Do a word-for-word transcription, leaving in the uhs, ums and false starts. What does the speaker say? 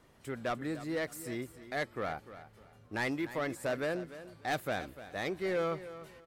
to W G X C Accra ninety point seven F M. Thank you.